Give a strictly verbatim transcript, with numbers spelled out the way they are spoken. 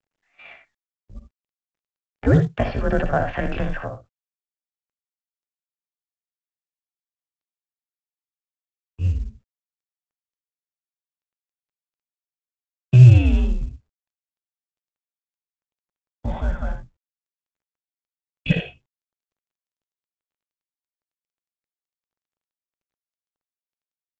どういった仕事とかされてるんですか？うん。うん。あ、はいはい。え、